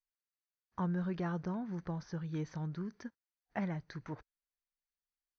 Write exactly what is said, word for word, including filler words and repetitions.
En me regardant, vous penseriez sans doute: elle a tout pour